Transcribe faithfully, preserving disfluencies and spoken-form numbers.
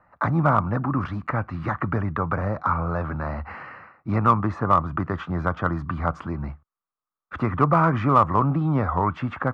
Ani vám nebudu říkat, jak byly dobré a levné, jenom by se vám zbytečně začaly zbíhat sliny. V těch dobách žila v Londýně holčička,